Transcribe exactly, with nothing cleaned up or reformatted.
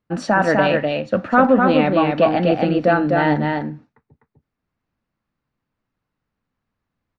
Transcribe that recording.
on Saturday, Saturday. So, probably so probably I won't, I won't get anything, anything done, done then. then.